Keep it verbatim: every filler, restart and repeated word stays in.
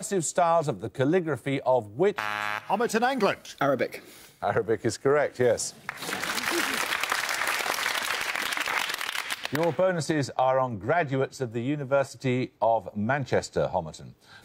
styles of the calligraphy of which... Homerton, England. Arabic. Arabic is correct, yes. Your bonuses are on graduates of the University of Manchester, Homerton.